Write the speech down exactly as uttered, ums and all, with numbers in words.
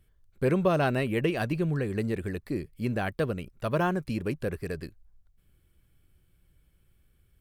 பெரும்பாலான எடை அதிகமுள்ள இளைஞர்களுக்கு இந்த அட்டவணை தவறான தீர்வைத் தருகிறது.